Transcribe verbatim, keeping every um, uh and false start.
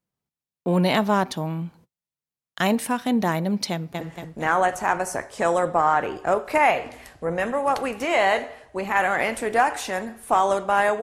Ohne Erwartungen. Einfach in deinem Tempo. Now let's have us a killer body. Okay, remember what we did? We had our introduction followed by a